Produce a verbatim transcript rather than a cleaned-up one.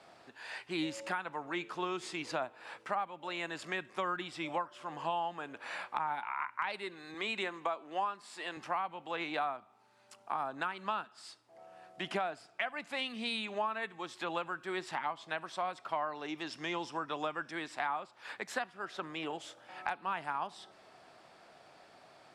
He's kind of a recluse. He's uh, probably in his mid thirties. He works from home, and uh, I didn't meet him but once in probably uh, uh, nine months because everything he wanted was delivered to his house. Never saw his car leave. His meals were delivered to his house, except for some meals at my house.